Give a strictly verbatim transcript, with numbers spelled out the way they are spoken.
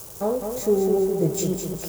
to the G